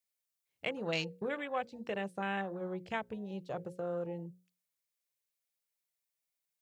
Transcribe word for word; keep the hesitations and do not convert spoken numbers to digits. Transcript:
Anyway, we're rewatching Teresa. We're recapping each episode and